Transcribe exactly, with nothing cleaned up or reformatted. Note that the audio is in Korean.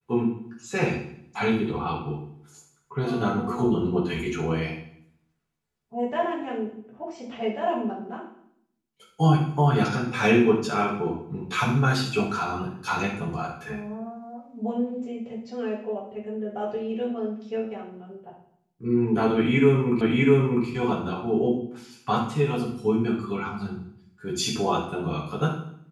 좀 세. 달기도 하고. 그래서 나는 그거 아, 넣는 거 되게 좋아해. 달달하면 혹시 달달한 맛나? 어, 어, 약간 달고 짜고, 음, 단맛이 좀 강, 강했던 것 같아. 아, 뭔지 대충 알 것 같아. 근데 나도 이름은 기억이 안 난다. 음, 나도 이름, 이름 기억 안 나고, 어, 마트에 가서 보이면 그걸 항상 그 집어왔던 것 같거든?